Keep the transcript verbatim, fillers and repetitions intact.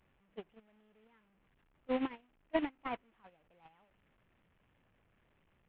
สืบพิมพ์วันนี้หรือยังรู้ไหมเรื่องนั้นกลายเป็นข่าวใหญ่ไปแล้ว